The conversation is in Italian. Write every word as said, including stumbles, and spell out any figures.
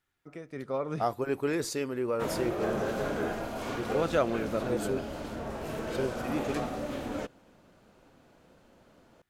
Che ti ricordi? Ah, quelli, quelli sì, mi ricordo, sì, quelli. Come facevamo a morire da quelli?